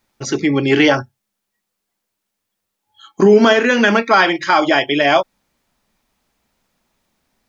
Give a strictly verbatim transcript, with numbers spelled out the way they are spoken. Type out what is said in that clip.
หนังสือพิมพ์วันนี้เรียงรู้ไหมเรื่องนั้นมันกลายเป็นข่าวใหญ่ไปแล้ว